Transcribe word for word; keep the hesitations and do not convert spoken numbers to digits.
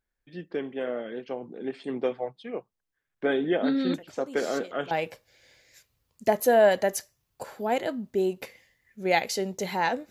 dis que tu bien les genres, les films d'aventure, ben, il y a un Mm, film qui holy s'appelle un, shit. un- Like that's a that's quite a big reaction to have.